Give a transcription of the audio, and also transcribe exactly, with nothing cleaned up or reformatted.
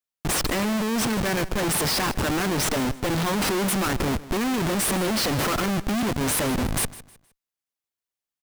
And there's no better place to shop for Mother's Day than Whole Foods Market, the only destination for unbeatable savings.